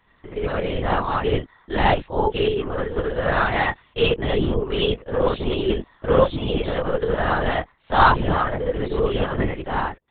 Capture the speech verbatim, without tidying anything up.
Life okay வருவதற்கான ஏனையும் meet ரோஷினியில் ரோஷினியை செல்வதற்காக சாகியானது ஜோடியாக நடித்தார்.